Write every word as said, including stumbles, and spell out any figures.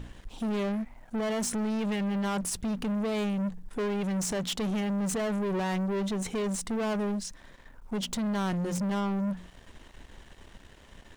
Here let us leave him and not speak in vain, for even such to him is every language as his to others, which to none is known.